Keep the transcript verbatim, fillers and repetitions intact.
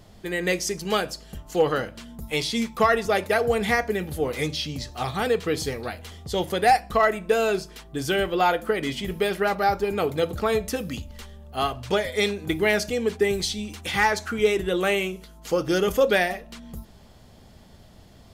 in the next six months for her. And she, Cardi's like, that wasn't happening before. And she's one hundred percent right. So for that, Cardi does deserve a lot of credit. Is she the best rapper out there? No, never claimed to be. Uh, but in the grand scheme of things, she has created a lane for good or for bad.